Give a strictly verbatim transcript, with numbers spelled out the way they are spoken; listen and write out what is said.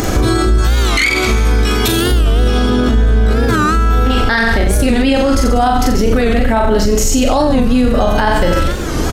Athens. You're going to be able to go up to the Great Acropolis and see all the view of Athens.